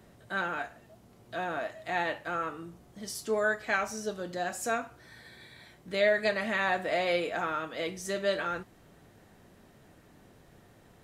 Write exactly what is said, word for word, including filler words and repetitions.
uh, uh, at um, Historic Houses of Odessa. They're going to have a um, exhibit on